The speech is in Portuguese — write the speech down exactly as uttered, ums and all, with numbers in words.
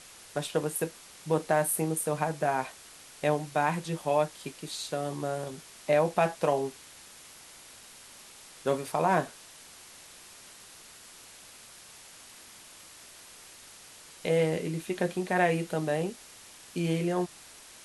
mas para você botar assim no seu radar. É um bar de rock que chama El Patron. Já ouviu falar? É, ele fica aqui em Caraí também. E ele é um